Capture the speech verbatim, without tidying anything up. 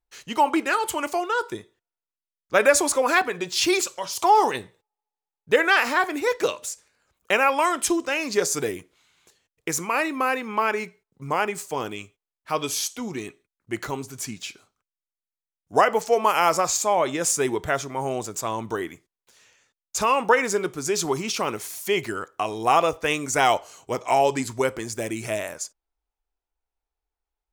You're going to be down twenty-four nothing. Like, that's what's going to happen. The Chiefs are scoring. They're not having hiccups. And I learned two things yesterday. It's mighty, mighty, mighty, mighty funny how the student becomes the teacher. Right before my eyes, I saw it yesterday with Patrick Mahomes and Tom Brady. Tom Brady's in the position where he's trying to figure a lot of things out with all these weapons that he has.